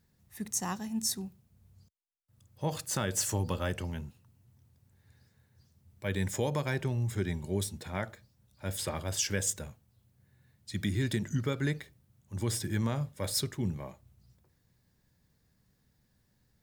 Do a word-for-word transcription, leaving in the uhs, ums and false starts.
fügt Sarah hinzu. Hochzeitsvorbereitungen. Bei den Vorbereitungen für den großen Tag half Sarahs Schwester. Sie behielt den Überblick und wusste immer, was zu tun war.